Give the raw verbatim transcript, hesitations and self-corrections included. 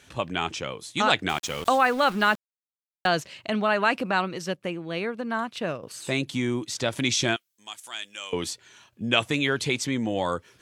pub nachos. You uh, like nachos. Oh, I love nachos. And what I like about them is that they layer the nachos. Thank you. Stephanie Shem, my friend, knows nothing irritates me more